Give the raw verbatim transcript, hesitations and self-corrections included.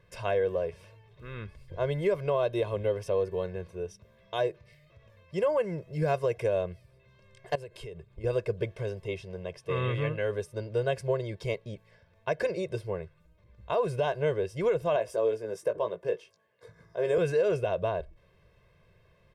entire life. Mm. I mean, you have no idea how nervous I was going into this. I, you know when you have like um, as a kid, you have like a big presentation the next day, mm-hmm. and you're nervous. Then the next morning you can't eat. I couldn't eat this morning. I was that nervous. You would have thought I was going to step on the pitch. I mean, it was it was that bad.